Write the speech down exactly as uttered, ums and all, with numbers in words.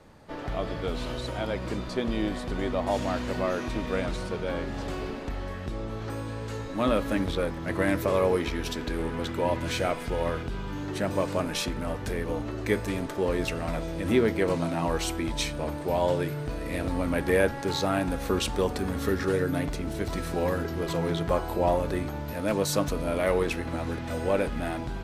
of the business, and it continues to be the hallmark of our two brands today. One of the things that my grandfather always used to do was go out on the shop floor, jump up on a sheet metal table, get the employees around it, and he would give them an hour speech about quality. And when my dad designed the first built-in refrigerator in nineteen fifty-four, it was always about quality, and that was something that I always remembered and what it meant.